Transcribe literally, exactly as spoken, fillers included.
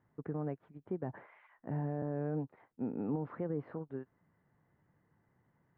développer mon activité, bah, euh, m'offrir des sources de